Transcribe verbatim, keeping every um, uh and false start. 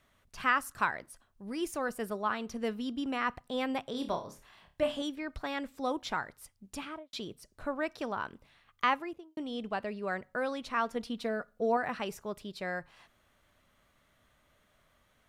Task cards, resources aligned to the V B map and the ABLES, behavior plan flowcharts, data sheets, curriculum, everything you need, whether you are an early childhood teacher or a high school teacher.